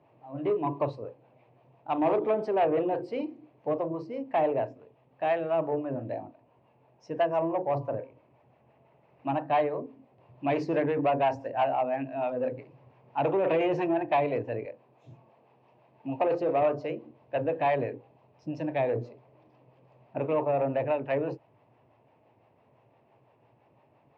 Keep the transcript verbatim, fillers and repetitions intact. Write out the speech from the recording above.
ఉండి మొక్క వస్తుంది. ఆ మొదట్లోంచి ఇలా వెళ్ళొచ్చి పూత పూసి కాయలు కాస్తుంది. కాయలు ఇలా భూమి మీద ఉంటాయి అన్నమాట. శీతాకాలంలో కోస్తారు అవి. మన కాయ మైసూర్ అడవి బాగా కాస్తాయి ఆ వెదర్కి. అరకులో ట్రై చేసాం కానీ కాయలేదు సరిగా. మొక్కలు వచ్చాయి, బాగా వచ్చాయి, పెద్ద కాయలేదు, చిన్న చిన్న కాయలు వచ్చాయి. అరకులో ఒక రెండు ఎకరాలు ట్రై